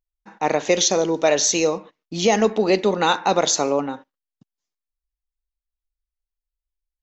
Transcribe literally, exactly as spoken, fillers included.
a refer-se de l'operació, ja no pogué tornar a Barcelona.